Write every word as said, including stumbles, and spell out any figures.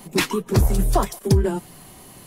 with the pussy fat full of